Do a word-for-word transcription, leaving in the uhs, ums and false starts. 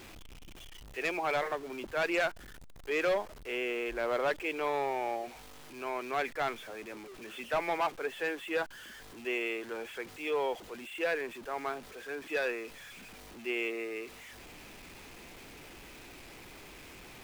tenemos alarma comunitaria, pero eh, la verdad que no, no, no alcanza, diremos. Necesitamos más presencia de los efectivos policiales, necesitamos más presencia de... de